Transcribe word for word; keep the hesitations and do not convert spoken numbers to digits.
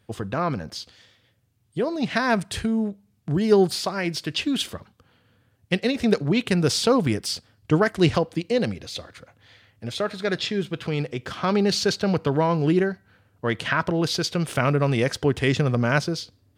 for dominance, you only have two real sides to choose from. And anything that weakened the Soviets directly helped the enemy to Sartre. And if Sartre's got to choose between a communist system with the wrong leader or a capitalist system founded on the exploitation of the masses,